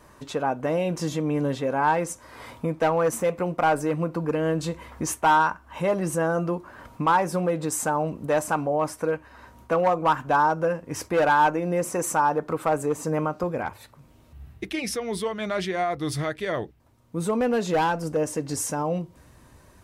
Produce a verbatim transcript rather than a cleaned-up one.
de Tiradentes, de Minas Gerais. Então é sempre um prazer muito grande estar realizando mais uma edição dessa mostra tão aguardada, esperada e necessária para o fazer cinematográfico. E quem são os homenageados, Raquel? Os homenageados dessa edição